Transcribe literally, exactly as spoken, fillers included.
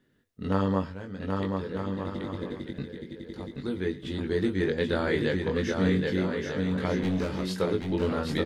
Namahrem erkeklerin tatlı ve cilveli bir eda ile konuşmayın ki kalbinde hastalık bulunan bir